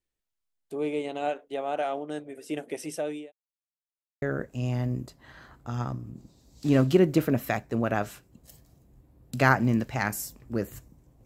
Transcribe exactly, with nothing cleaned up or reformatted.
Tuve que llamar, llamar a uno de mis vecinos que sí sabía. And, um, you know, get a different effect than what I've gotten in the past with